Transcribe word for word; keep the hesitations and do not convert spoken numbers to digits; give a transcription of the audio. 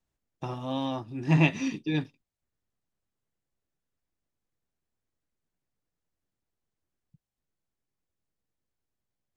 Oh, yo-